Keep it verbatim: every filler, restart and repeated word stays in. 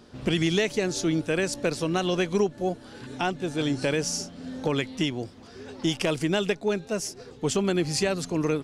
Privilegian su interés personal o de grupo antes del interés colectivo y que al final de cuentas pues son beneficiados con,